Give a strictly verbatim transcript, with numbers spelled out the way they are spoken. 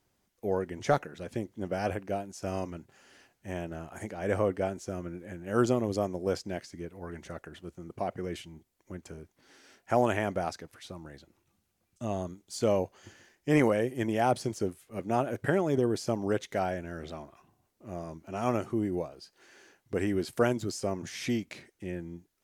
Oregon chuckers. I think Nevada had gotten some, and and uh, I think Idaho had gotten some, and, and Arizona was on the list next to get Oregon chuckers, but then the population went to hell in a handbasket for some reason. Um, so anyway, in the absence of, of not, apparently there was some rich guy in Arizona, um, and I don't know who he was, but he was friends with some sheik in